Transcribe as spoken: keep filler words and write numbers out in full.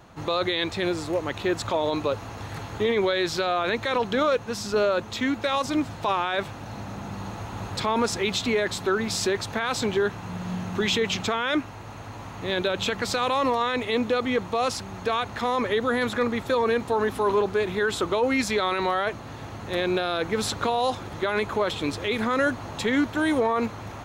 bug antennas is what my kids call them. But anyways, uh, I think that'll do it. This is a two thousand five Thomas H D X thirty-six passenger. Appreciate your time, and uh, check us out online, N W bus dot com. Abraham's going to be filling in for me for a little bit here, so go easy on him, all right? And uh, give us a call if you got any questions. eight hundred, two three one,